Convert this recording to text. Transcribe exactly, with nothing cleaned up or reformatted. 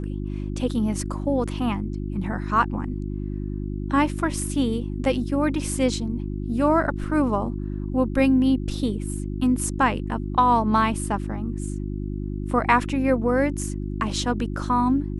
quickly, taking his cold hand in her hot one. "I foresee that your decision, your approval, will bring me peace in spite of all my sufferings. For after your words, I shall be calm